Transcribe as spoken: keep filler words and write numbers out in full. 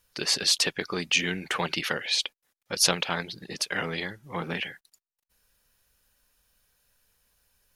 This is typically June twenty-first, but sometimes it's earlier or later.